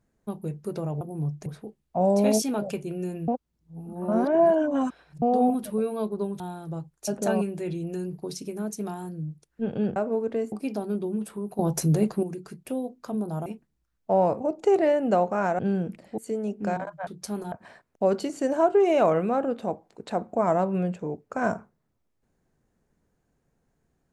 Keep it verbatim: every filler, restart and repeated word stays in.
하고 예쁘더라고. 보면 어때? 소, 어, 첼시 마켓 있는 어, 아, 어, 너무 조용하고 너무 아, 막 맞아. 직장인들이 있는 곳이긴 하지만 응, 응, 나도 그랬어. 거기 나는 너무 좋을 것 같은데? 그럼 우리 그쪽 한번 알아볼까? 어, 호텔은 너가 알아. 응, 있으니까. 음, 좋잖아. 버짓은 하루에 얼마로 잡, 잡고 알아보면 좋을까?